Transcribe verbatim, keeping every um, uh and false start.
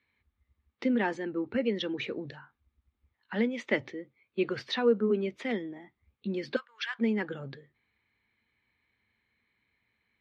Tym razem był pewien, że mu się uda. Ale niestety jego strzały były niecelne i nie zdobył żadnej nagrody.